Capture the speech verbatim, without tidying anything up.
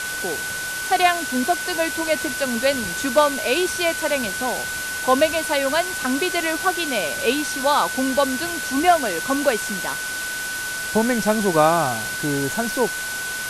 차량 분석 등을 통해 특정된 주범 A씨의 차량에서 범행에 사용한 장비들을 확인해 A씨와 공범 등 두 명을 검거했습니다. 범행 장소가 그 산속